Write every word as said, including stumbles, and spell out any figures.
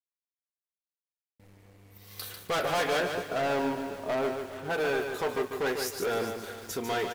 Right, hi guys. Um, I've had a couple of requests um, to make